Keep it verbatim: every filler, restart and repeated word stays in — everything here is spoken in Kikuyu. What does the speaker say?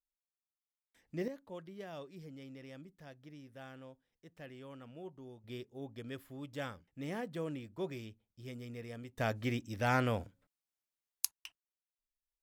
Nĩ rekondi yao ihenya-inĩ rĩa mita ngiri ithano ĩtarĩ yona mũndũ ũngĩ ũngĩmĩbunja. Nĩ ya John Ngugi ihenya-inĩ rĩa mita ngiri ithano.